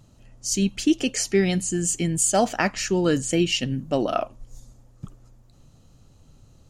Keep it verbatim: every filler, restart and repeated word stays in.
See peak experiences in self-actualization below.